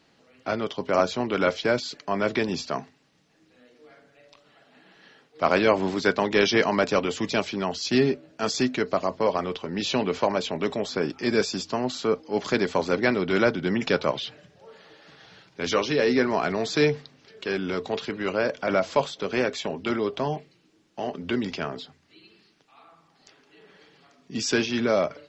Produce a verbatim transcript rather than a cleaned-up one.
à notre opération de l'A F I A S en Afghanistan. Par ailleurs, vous vous êtes engagé en matière de soutien financier ainsi que par rapport à notre mission de formation de conseil et d'assistance auprès des forces afghanes au-delà de deux mille quatorze. La Géorgie a également annoncé qu'elle contribuerait à la force de réaction de l'OTAN en deux mille quinze. Il s'agit là